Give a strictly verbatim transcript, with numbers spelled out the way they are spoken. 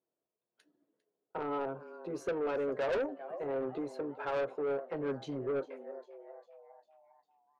Uh, do some letting go and do some powerful energy work.